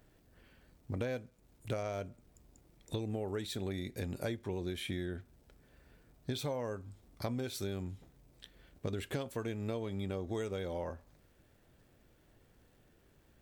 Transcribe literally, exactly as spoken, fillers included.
My dad died a little more recently in April of this year. It's hard. I miss them, but there's comfort in knowing, you know, where they are.